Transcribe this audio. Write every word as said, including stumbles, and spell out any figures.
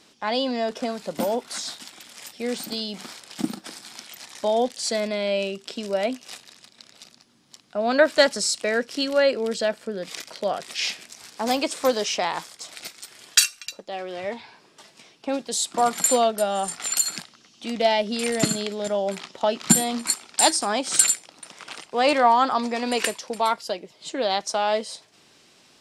I didn't even know it came with the bolts. Here's the bolts and a keyway. I wonder if that's a spare keyway or is that for the clutch? I think it's for the shaft. Put that over there. Came with the spark plug uh, doodad here and the little pipe thing. That's nice. Later on, I'm going to make a toolbox like sort of that size.